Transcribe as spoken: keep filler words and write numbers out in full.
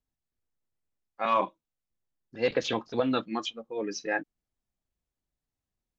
اه، هي كانتش مكتوبه لنا في الماتش ده خالص يعني.